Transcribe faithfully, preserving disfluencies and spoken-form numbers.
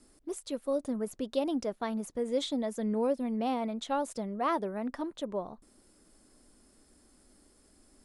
Mister Fulton was beginning to find his position as a northern man in Charleston rather uncomfortable.